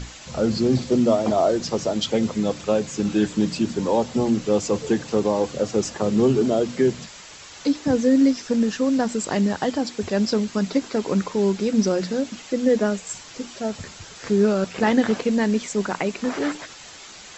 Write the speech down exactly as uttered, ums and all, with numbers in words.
Also ich finde eine Alterseinschränkung ab dreizehn definitiv in Ordnung, da es auf TikTok auch F S K null Inhalt gibt. Ich persönlich finde schon, dass es eine Altersbegrenzung von TikTok und Co. geben sollte. Ich finde, dass TikTok für kleinere Kinder nicht so geeignet ist.